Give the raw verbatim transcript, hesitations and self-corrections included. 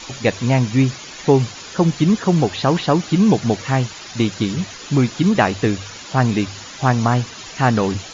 gạch ngang Duy, phone không chín không một sáu sáu chín một một hai, địa chỉ mười chín Đại Từ, Hoàng Liệt, Hoàng Mai, Hà Nội.